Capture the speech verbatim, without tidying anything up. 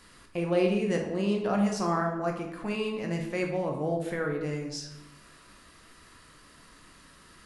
a lady that leaned on his arm like a queen in a fable of old fairy days.